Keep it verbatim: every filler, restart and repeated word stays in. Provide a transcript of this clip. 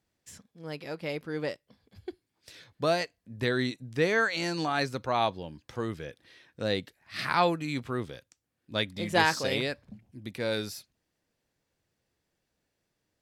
I'm like, okay, prove it. But there, therein lies the problem. Prove it. Like, how do you prove it? Like, do you exactly. just say it? Because